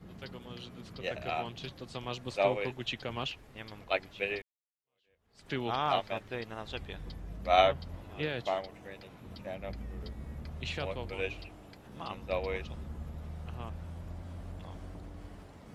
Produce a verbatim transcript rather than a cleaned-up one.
Do tego możesz dyskotekę yeah. włączyć, to co masz, bo z tyłu kogucika masz? Nie mam kogucika. Z tyłu. A, ty, na naczepie. Tak. Jedź. I światło włącz. Mam. Aha.